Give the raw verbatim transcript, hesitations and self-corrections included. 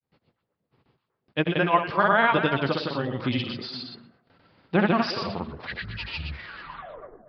And then are proud that they're suffering for Jesus. They're not suffering.